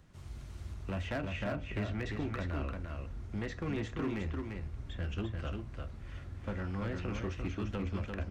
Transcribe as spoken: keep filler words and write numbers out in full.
La xarxa, la xarxa és més que un canal, canal, més que un més instrument, instrument sens dubte, però no és el substitut dels mercats.